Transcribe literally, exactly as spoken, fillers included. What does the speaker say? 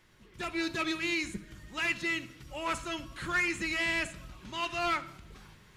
W W E's legend, awesome, crazy ass mother